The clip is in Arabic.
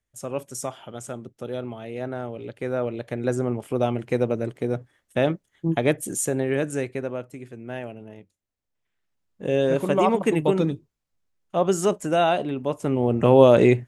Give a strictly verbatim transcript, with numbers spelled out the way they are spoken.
اتصرفت صح مثلا بالطريقة المعينة ولا كده، ولا كان لازم المفروض اعمل كده بدل كده، فاهم؟ مم. حاجات سيناريوهات زي كده بقى بتيجي في دماغي وانا نايم. ده آه، كله فدي عقلك ممكن يكون. الباطني. اه بالظبط، ده عقل الباطن، واللي هو ايه،